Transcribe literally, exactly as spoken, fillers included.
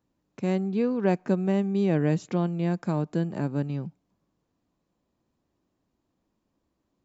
can you recommend me a restaurant near Carlton Avenue